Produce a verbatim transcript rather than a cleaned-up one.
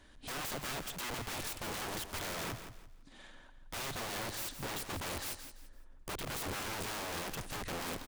He was about to do the best for Rose Pearl. Either yes was the best, but it was a long hour to figure out